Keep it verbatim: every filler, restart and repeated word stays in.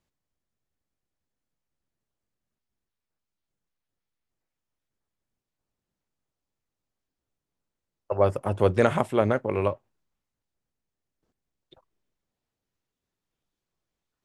طب هت- هتودينا حفلة هناك ولا لا؟